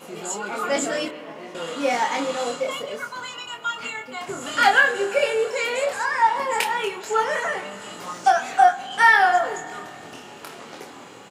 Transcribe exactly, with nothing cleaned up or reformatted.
Especially, yeah, and you know what this is. I love you, Katy Perry. Ah, you fly. Uh, uh, uh.